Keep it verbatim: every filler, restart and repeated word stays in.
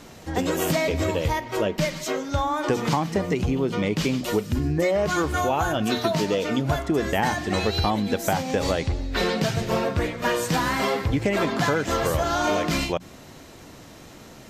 today. Like, the content that he was making would never fly on YouTube today, and you have to adapt and overcome the fact that, like, you can't even curse, bro. Like, like